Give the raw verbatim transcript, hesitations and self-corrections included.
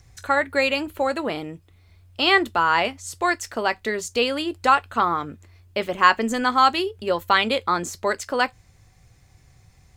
card grading for the win, and by sports collectors daily dot com. If it happens in the hobby, you'll find it on Sports Collect.